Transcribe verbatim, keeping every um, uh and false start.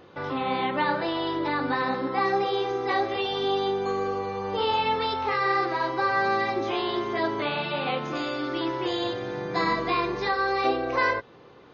Caroling among the leaves so green, here we come a-wandering so fair to receive love and joy. Come